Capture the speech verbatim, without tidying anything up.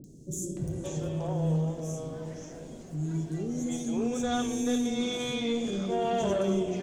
میدونم نمیخوای